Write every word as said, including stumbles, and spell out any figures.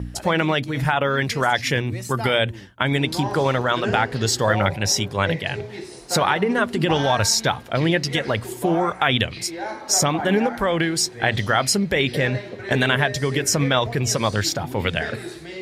At this point, I'm like, we've had our interaction. We're good. I'm going to keep going around the back of the store. I'm not going to see Glenn again. So I didn't have to get a lot of stuff. I only had to get like four items. Something in the produce, I had to grab some bacon, and then I had to go get some milk and some other stuff over there.